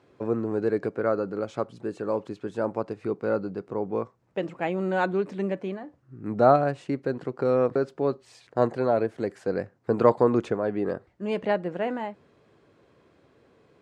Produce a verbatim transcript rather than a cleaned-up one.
Având în vedere că perioada de la șaptesprezece la optsprezece ani poate fi o perioadă de probă. Pentru că ai un adult lângă tine? Da, și pentru că îți poți antrena reflexele pentru a conduce mai bine. Nu e prea devreme?